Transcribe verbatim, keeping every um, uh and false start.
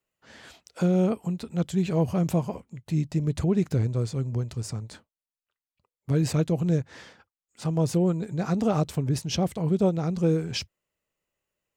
Äh, und natürlich auch einfach die, die Methodik dahinter ist irgendwo interessant. Weil es halt auch eine, sagen wir so, eine andere Art von Wissenschaft, auch wieder eine andere